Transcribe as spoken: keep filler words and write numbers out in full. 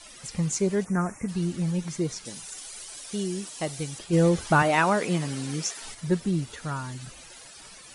is considered not to be in existence. He had been killed by our enemies, the Bee tribe.